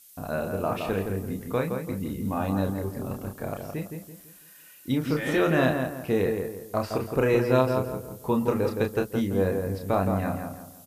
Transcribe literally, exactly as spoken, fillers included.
uh, dell'hash rate del Bitcoin, quindi i miner che continuano ad attaccarsi. Inflazione che a sorpresa, contro le aspettative in Spagna,